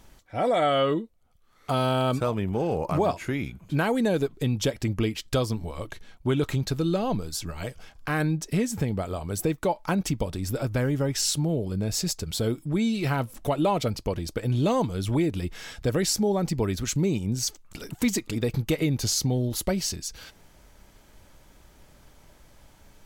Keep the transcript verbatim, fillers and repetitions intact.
Hello. Um, Tell me more. I'm well, intrigued. Now we know that injecting bleach doesn't work. We're looking to the llamas, right? And here's the thing about llamas. They've got antibodies that are very, very small in their system. So we have quite large antibodies, but in llamas, weirdly, they're very small antibodies, which means physically they can get into small spaces.